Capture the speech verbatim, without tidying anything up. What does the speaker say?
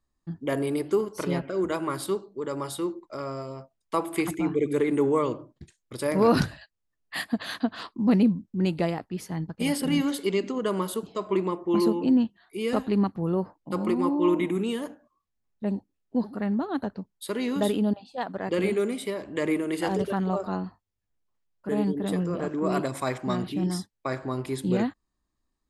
Dan ini tuh ternyata Siap. udah masuk, udah masuk uh, top lima puluh Apa? burger in the world. Percaya nggak? Wow. Meni, meni gaya pisan pakai Iya bahasa serius, Inggris. ini tuh udah masuk top lima puluh. Masuk ini, iya, top lima puluh. Top oh. lima puluh di dunia. Dan, wah keren banget tuh. Serius. Dari Indonesia berarti Dari ya? Indonesia. Dari Indonesia tuh ada dua. Lokal. Keren, Dari Indonesia keren, tuh ada dua. Ada Five Monkeys. Nasional. Five Monkeys burger. Yeah.